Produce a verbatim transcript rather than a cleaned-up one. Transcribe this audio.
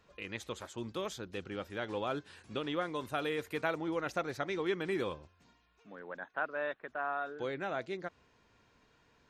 en estos asuntos de privacidad global, don Iván González. ¿Qué tal? Muy buenas tardes, amigo, bienvenido. Muy buenas tardes, ¿qué tal? Pues nada, aquí en